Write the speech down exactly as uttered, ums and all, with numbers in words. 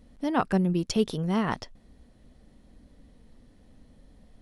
They're not going to be taking that.